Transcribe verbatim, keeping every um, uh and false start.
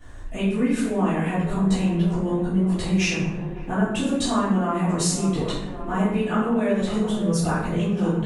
A brief wire had contained the welcome invitation, and up to the time when I had received it, I had been unaware that Hilton was back in England.